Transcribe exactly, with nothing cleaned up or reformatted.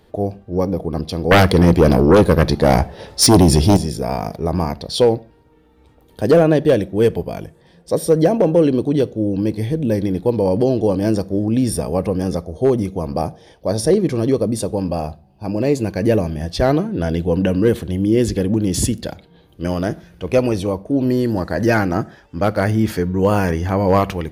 Kwa huaga kuna mchango wake naye pia anauweka katika series hizi za Lamata. So Kajala naye pia alikuwepo pale. Sasa jambo ambalo limekuja ku make headline ni kwamba wabongo wameanza kuuliza, watu wameanza kuhoji kwamba kwa sasa hivi tunajua kabisa kwamba Harmonize na Kajala wameachana na ni kwa muda mrefu, ni miezi karibuni sita. Umeona? Tokea mwezi wa kumi mwaka jana mpaka hii Februari hawa watu